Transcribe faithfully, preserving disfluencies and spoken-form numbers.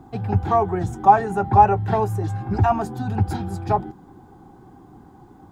making progress. God is a God of process. Me, I'm a student to this drop.